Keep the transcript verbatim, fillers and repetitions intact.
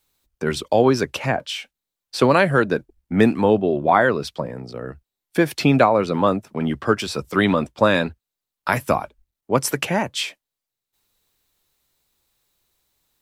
there's always a catch. So when I heard that Mint Mobile wireless plans are fifteen dollars a month when you purchase a three-month plan, I thought, what's the catch?